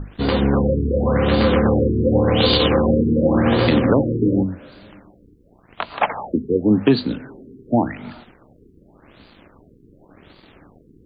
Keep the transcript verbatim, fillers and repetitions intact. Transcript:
In doctor, it was in business. Why?